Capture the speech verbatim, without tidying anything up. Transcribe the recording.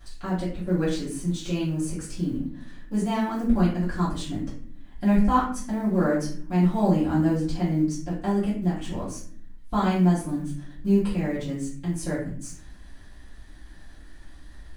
object of her wishes since Jane was sixteen, was now on the point of accomplishment, and her thoughts and her words ran wholly on those attendants of elegant nuptials, fine muslins, new carriages, and servants.